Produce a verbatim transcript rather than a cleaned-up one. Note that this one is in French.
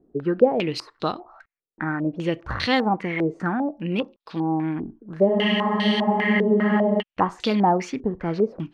le yoga et le sport. Un épisode très intéressant, mais qu'on verra parce qu'elle m'a aussi partagé son